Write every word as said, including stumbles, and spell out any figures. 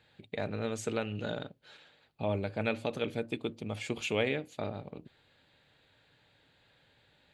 يعني انا مثلا آه، هقول لك، انا الفتره اللي فاتت دي كنت مفشوخ شويه، ف